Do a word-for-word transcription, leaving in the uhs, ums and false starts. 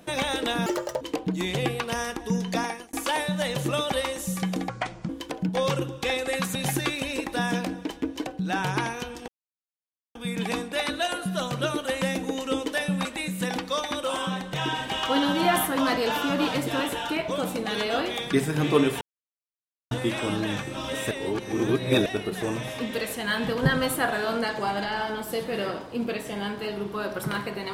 Llena tu casa de flores porque necesita la Virgen de los Dolores. Seguro te dice el coro. Buenos días, soy Mariel Fiori. Esto es ¿Qué cocinaré hoy? Y este es Antonio y con de personas. Impresionante, una mesa redonda, cuadrada, no sé, pero impresionante el grupo de personas que tenemos.